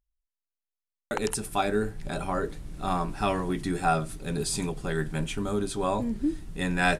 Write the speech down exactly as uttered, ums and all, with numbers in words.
It's a fighter at heart. Um, however, we do have a single-player adventure mode as well, mm-hmm. in that